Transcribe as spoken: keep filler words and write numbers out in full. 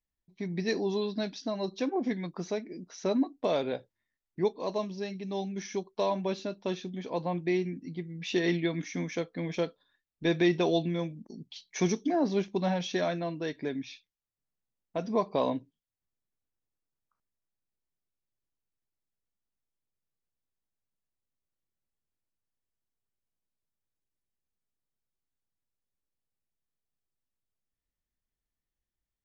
Bir bir de uzun uzun hepsini anlatacağım o filmi. Kısa kısa anlat bari. Yok adam zengin olmuş, yok dağın başına taşınmış, adam beyin gibi bir şey elliyormuş yumuşak yumuşak. Bebeği de olmuyor. Çocuk mu yazmış bunu, her şeyi aynı anda eklemiş. Hadi bakalım.